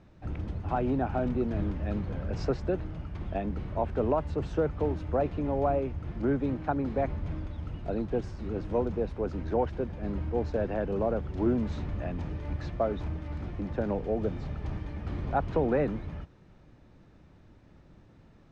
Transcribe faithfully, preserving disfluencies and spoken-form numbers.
Hyena homed in and, and assisted, and after lots of circles, breaking away, moving, coming back, I think this, this wildebeest was exhausted and also had had a lot of wounds and exposed internal organs. Up till then,